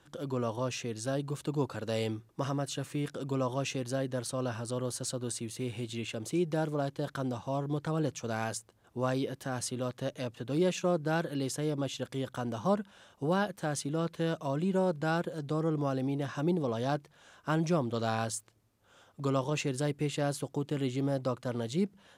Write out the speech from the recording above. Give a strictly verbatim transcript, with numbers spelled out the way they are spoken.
گل آقا شیرزای گفتگو کرده ایم. محمد شفیق گل آقا شیرزای در سال هزار و سیصد و سی و سه هجری شمسی در ولایت قندهار متولد شده است. وی تحصیلات ابتدایش را در لیسه مشرقی قندهار و تحصیلات عالی را در دارالمعلمین همین ولایت انجام داده است. گل آقا شیرزای پیش از سقوط رژیم دکتر نجیب